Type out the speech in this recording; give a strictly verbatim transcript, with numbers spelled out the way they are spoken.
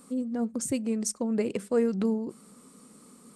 e não conseguindo esconder. Foi o do